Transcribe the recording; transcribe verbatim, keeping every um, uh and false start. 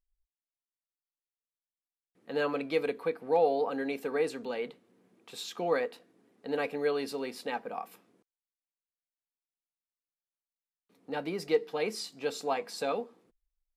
And then I'm going to give it a quick roll underneath the razor blade to score it, and then I can really easily snap it off. Now these get placed just like so.